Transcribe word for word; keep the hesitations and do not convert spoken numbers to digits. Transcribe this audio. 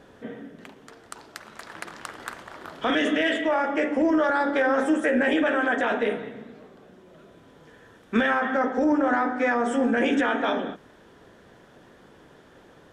हम इस देश को आपके खून और आपके आंसू से नहीं बनाना चाहते। मैं आपका खून और आपके आंसू नहीं चाहता हूं।